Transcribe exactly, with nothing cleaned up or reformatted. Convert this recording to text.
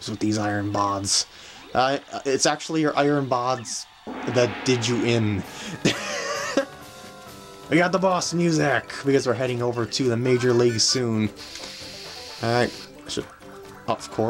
with these Iron Bods. Uh, it's actually your Iron Bods that did you in. We got the boss music, because we're heading over to the Major League soon. Alright, should, of course.